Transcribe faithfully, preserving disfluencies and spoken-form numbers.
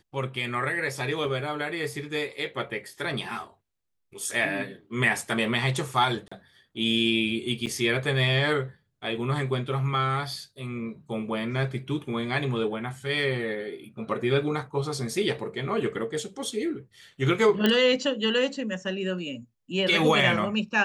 porque no regresar y volver a hablar y decirte, epa, te he extrañado. O sea, Sí. me has, también me has hecho falta. Y, y quisiera tener algunos encuentros más en- con buena actitud, con buen ánimo, de buena fe y compartir algunas cosas sencillas. ¿Por qué no? Yo creo que eso es posible. Yo creo Yo que, lo he hecho, yo lo he hecho y me ha salido bien. Y he qué recuperado bueno. amistad.